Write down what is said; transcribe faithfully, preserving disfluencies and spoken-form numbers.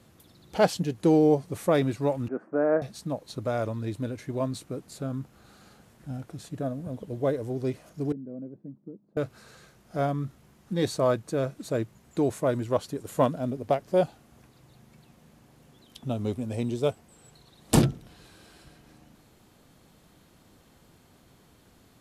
Passenger door, the frame is rotten just there. It's not so bad on these military ones, but um, because uh, you don't have got the weight of all the the window and everything. But uh, um, near side, uh, say door frame is rusty at the front and at the back there. No movement in the hinges there.